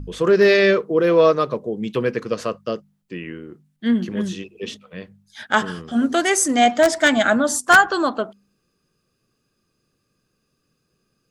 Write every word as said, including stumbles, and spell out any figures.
それで俺はなんかこう認めてくださったっていう気持ちでしたね。うんうん、あ、うん、本当ですね。確かにあのスタートの時